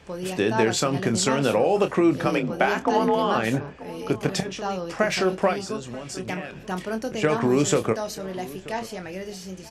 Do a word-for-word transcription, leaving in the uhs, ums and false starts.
Instead, there's some concern that all the crude coming back online could potentially pressure prices once again. Joe Caruso.